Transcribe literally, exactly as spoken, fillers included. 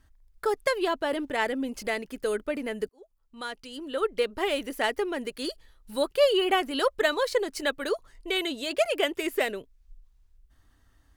కొత్త వ్యాపారం ప్రారంభించడానికి తోడ్పడినందుకు మా టీంలో డెబ్బై ఐదు శాతం మందికి ఒకే ఏడాదిలో ప్రమోషన్ వచ్చినప్పుడు నేను ఎగిరి గంతేసాను.